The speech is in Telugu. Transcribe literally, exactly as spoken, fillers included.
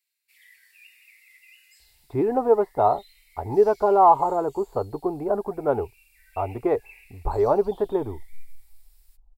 జీర్ణ వ్యవస్థ అన్ని రకాల ఆహారాలకు సర్దుకుంది అనుకుంటున్నాను. అందుకే భయం అనిపించట్లేదు.